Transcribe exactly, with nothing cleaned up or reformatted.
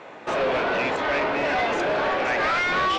So at least right now, I got